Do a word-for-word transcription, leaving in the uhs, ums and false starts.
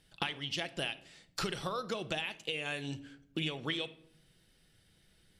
I reject that. Could her go back and, you know, reopen?